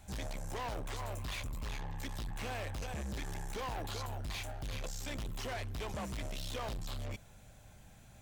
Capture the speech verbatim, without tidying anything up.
fifty roll, fifty plan, fifty goals. A single track, done about fifty shows.